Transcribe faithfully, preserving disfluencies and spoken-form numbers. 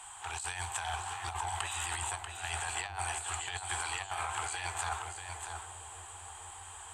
rappresenta la competitività italiana, il successo italiano, rappresenta, rappresenta